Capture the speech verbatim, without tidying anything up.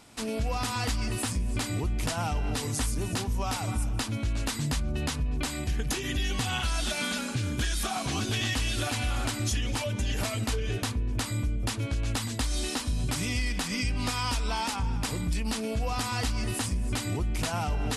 uwayizi utlawo sivuvaza dini mala lisabulila chingoti hambe didi mala odimu wayizi utlawo